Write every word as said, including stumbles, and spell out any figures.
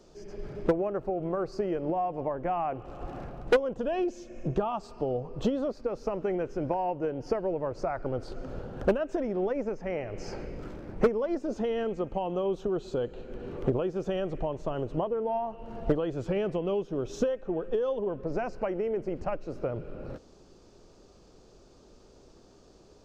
the wonderful mercy and love of our God. Well, in today's gospel, Jesus does something that's involved in several of our sacraments, and that's that he lays his hands. He lays his hands upon those who are sick. He lays his hands upon Simon's mother-in-law. He lays his hands on those who are sick, who are ill, who are possessed by demons. He touches them.